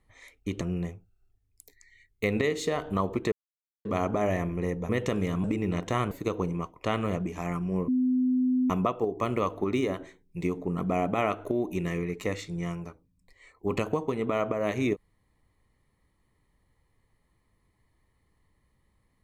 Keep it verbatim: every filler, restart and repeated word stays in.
ita nne. Endesha na upite barabara ya Mleba mita mia mbili na tano fika kwenye makutano ya Biharamulo, ambapo upande wa kulia ndio kuna barabara kuu inayoelekea Shinyanga. Utakuwa kwenye barabara hiyo